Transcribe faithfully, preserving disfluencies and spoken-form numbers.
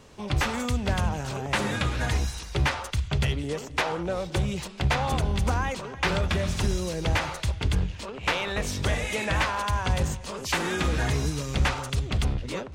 Tonight, baby, it's gonna be alright. We'll just you and I. Hey, let's recognize true love. Yep.